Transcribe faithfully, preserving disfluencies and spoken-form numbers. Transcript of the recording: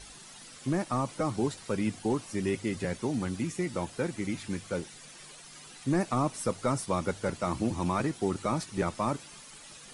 मैं आपका होस्ट फरीदकोट जिले के जैतो मंडी से डॉक्टर गिरीश मित्तल। मैं आप सबका स्वागत करता हूं हमारे पॉडकास्ट व्यापार